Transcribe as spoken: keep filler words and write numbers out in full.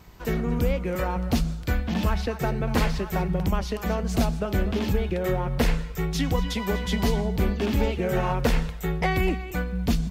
The reggae rock. Mash it and me mash it and me mash it non-stop down in the reggae rock. Chew up, chew up, chew up in the reggae rock. Hey,